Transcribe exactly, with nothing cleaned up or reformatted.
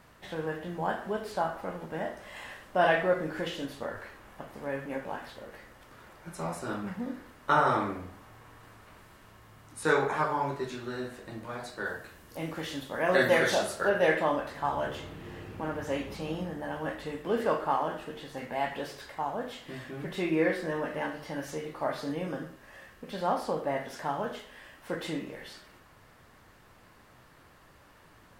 I lived in Woodstock for a little bit, but I grew up in Christiansburg, up the road near Blacksburg. That's awesome. Mm-hmm. Um, so how long did you live in Blacksburg? In Christiansburg. I lived there, Christiansburg. lived there until I went to college when I was eighteen, and then I went to Bluefield College, which is a Baptist college, mm-hmm. for two years, and then went down to Tennessee to Carson Newman, which is also a Baptist college, for two years.